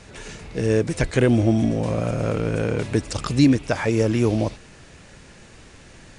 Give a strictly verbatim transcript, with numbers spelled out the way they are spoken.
بتكريمهم وبتقديم التحية ليهم.